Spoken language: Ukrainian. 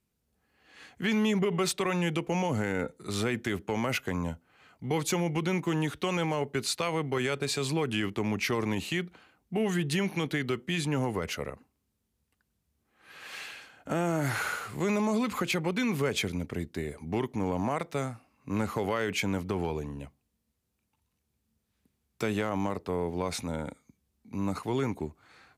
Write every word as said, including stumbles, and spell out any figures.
Він міг би без сторонньої допомоги зайти в помешкання, бо в цьому будинку ніхто не мав підстави боятися злодіїв, тому чорний хід був відімкнутий до пізнього вечора. «Ах, ви не могли б хоча б один вечір не прийти», – буркнула Марта, не ховаючи невдоволення. «Та я, Марто, власне, на хвилинку»,